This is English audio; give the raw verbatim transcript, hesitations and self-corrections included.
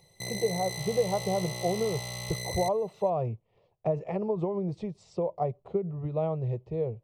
Did they have, did they have to have an owner to qualify as animals roaming the streets so I could rely on the heter?